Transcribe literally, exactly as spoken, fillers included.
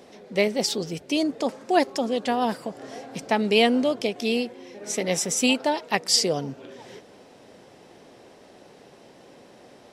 desde sus distintos puestos de trabajo, están viendo que aquí se necesita acción.